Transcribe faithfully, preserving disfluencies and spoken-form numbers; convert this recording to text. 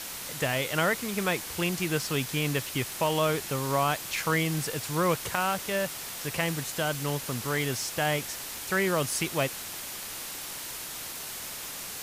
day, and I reckon you can make plenty this weekend if you follow the right trends. It's Ruakaka, it's the Cambridge Stud Northland Breeders' Stakes, three-year-old set weight